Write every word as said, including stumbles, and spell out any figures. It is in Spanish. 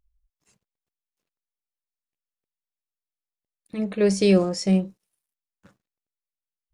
Inclusivo, sí.